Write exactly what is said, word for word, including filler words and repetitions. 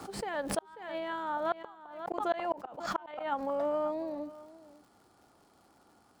เสียใจอ่ะแล้วกูจะอยู่กับใครอ่ะมึง